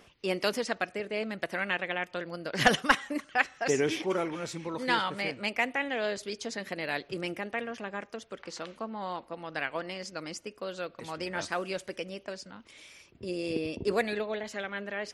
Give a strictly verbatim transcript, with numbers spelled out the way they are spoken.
Y entonces, a partir de ahí, me empezaron a regalar todo el mundo salamandras. ¿Pero es por alguna simbología No, me, me encantan los bichos en general. Y me encantan los lagartos porque son como, como dragones domésticos o como es dinosaurios verdad. pequeñitos, ¿no? Y, y bueno, y luego las salamandras,